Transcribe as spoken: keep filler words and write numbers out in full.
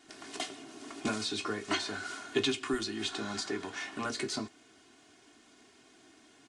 No, this is great, Lisa. It just proves that you're still unstable. And let's get some...